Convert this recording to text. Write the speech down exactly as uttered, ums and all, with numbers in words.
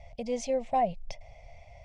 It is your right.